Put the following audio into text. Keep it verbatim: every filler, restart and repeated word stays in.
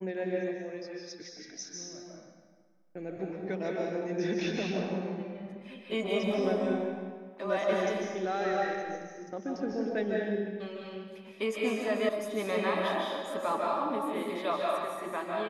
on est là les uns pour les autres, parce que je pense que sinon, euh, il y en a beaucoup qui auraient abandonné depuis un moment. Et heureusement, on a, on a fait cet esprit-là, c'est un peu une seconde famille. Est-ce que vous avez tous les mêmes âges? C'est pas important, mais c'est genre, est-ce que c'est varié?